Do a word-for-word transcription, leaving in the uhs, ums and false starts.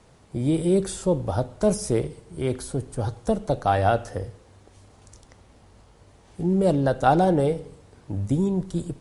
ये एक सौ बहत्तर से एक सौ चौहत्तर तक आयात है। इनमें अल्लाह ताला ने दीन की